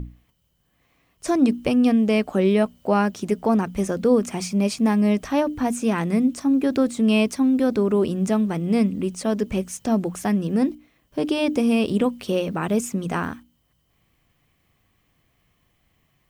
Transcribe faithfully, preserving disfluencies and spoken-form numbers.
천육백 년대 권력과 기득권 앞에서도 자신의 신앙을 타협하지 않은 청교도 중에 청교도로 인정받는 리처드 백스터 목사님은 회개에 대해 이렇게 말했습니다.